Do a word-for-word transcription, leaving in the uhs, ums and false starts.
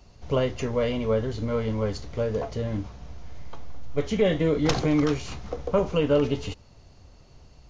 play it your way anyway. There's a million ways to play that tune. But you got to do it with your fingers. Hopefully that'll get you